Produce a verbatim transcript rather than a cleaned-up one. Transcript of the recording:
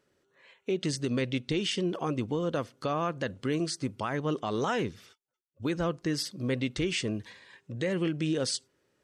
It is the meditation on the Word of God that brings the Bible alive. Without this meditation, there will be a